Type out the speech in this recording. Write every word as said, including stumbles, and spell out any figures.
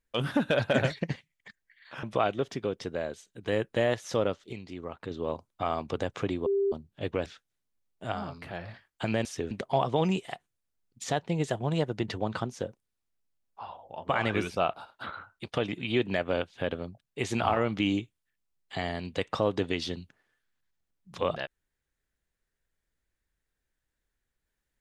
But I'd love to go to theirs. They're they're sort of indie rock as well, um, but they're pretty well done, aggressive. Oh, Um, okay. and then so oh, I've only sad thing is I've only ever been to one concert, Oh, oh but and it no, who was was that? you probably you'd never have heard of them. It's an R Oh, and B, and they're called Division, but no.